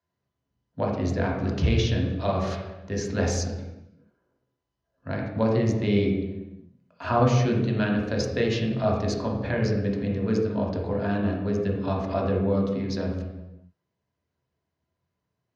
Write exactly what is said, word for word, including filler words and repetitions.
What is the application of this lesson? Right? What is the, how should the manifestation of this comparison between the wisdom of the Quran and wisdom of other worldviews have